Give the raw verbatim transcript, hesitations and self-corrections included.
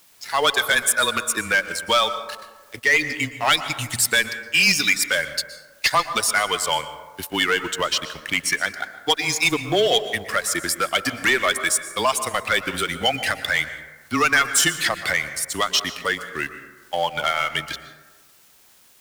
tower defense elements in there as well. A game that you, I think you could spend, easily spend, countless hours on before you're able to actually complete it. And what is even more impressive is that I didn't realize this. The last time I played, there was only one campaign. There are now two campaigns to actually play through on um,